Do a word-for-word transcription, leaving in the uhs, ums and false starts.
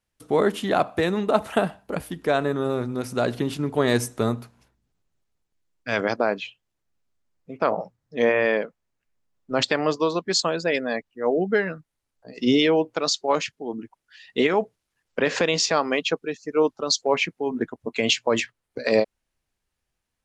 transporte e a pé não dá pra, pra ficar, né, numa, numa cidade que a gente não conhece tanto. É verdade. Então, é, nós temos duas opções aí, né? Que é o Uber e o transporte público. Eu, preferencialmente, eu prefiro o transporte público, porque a gente pode